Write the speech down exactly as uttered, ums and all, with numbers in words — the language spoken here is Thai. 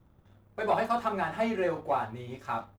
ไปบอกให้เขาทำงานให้เร็วกว่านี้ครับ